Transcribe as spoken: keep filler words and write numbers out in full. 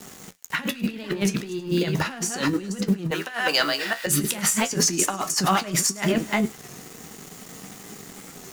Had we been able to be in person, we would have been in Birmingham as the guests of the Arts of Place Network.